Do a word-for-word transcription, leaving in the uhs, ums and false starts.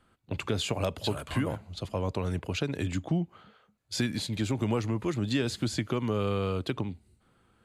En tout cas, sur la prod pure. Ça fera vingt ans l'année prochaine. Et du coup, c'est, c'est une question que moi, je me pose. Je me dis, est-ce que c'est comme, euh, tu sais, comme,